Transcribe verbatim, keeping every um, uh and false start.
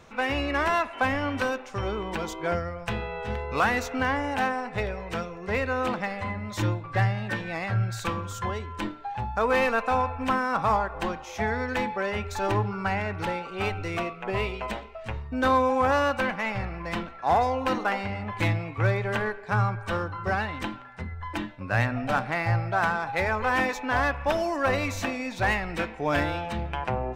Vain, I found the truest girl. Last night I held a little hand so dainty and so sweet. Well, I thought my heart would surely break, so madly it did beat. No other hand in all the land can greater comfort bring than the hand I held last night for races and a queen.